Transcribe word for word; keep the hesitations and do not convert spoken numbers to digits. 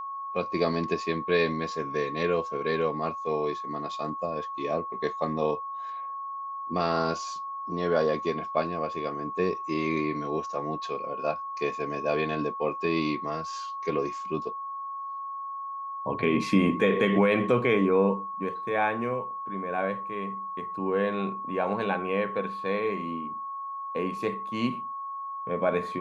prácticamente siempre en meses de enero, febrero, marzo y Semana Santa a esquiar, porque es cuando más nieve hay aquí en España, básicamente, y me gusta mucho, la verdad, que se me da bien el deporte y más que lo disfruto. Ok, sí, te, te cuento que yo, yo este año, primera vez que, que estuve en, digamos, en la nieve per se y, e hice esquí, me pareció